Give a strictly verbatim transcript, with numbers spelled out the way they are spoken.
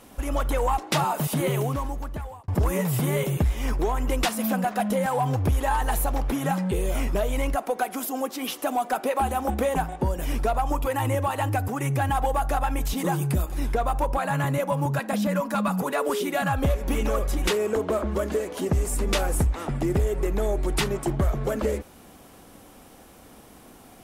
Limote wapafye unomukuta wapwefye wondenga sifanga kateya wa mupira ala sabupira yeah. Na inenga poka jusu muchinshita mwakapeba da mupera gaba mutwe na nebo alanka kurika nabo bakaba michira gaba popala na nebo mukata shero nkaba kuda bushira na mepinoti lelo ba one day kirisimas direde no opportunity ba one day